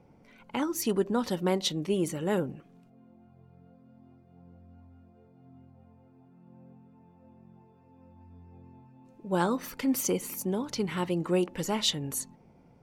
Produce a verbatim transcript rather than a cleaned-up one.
else he would not have mentioned these alone. Wealth consists not in having great possessions,